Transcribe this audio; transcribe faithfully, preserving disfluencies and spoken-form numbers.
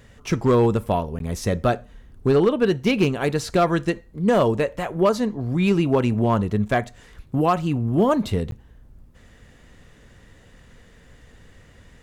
to grow the following, I said. But with a little bit of digging, I discovered that no, that, that wasn't really what he wanted. In fact, what he wanted